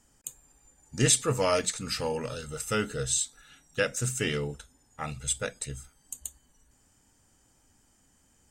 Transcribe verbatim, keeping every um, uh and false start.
This provides control over focus, depth of field, and perspective.